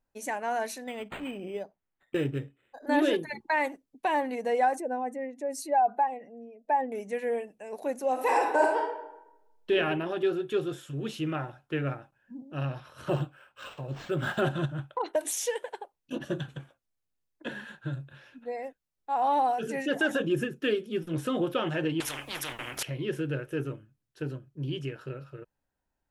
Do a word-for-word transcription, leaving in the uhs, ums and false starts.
你想到的是那个寄语。对对，因那是对为伴伴侣的要求的话，就是就需要伴你伴侣就是呃会做饭。对啊，然后就是就是熟悉嘛，对吧？啊，好好吃嘛。好吃。对。哦，就是这这这是你是对一种生活状态的一种一种潜意识的这种这种理解和和。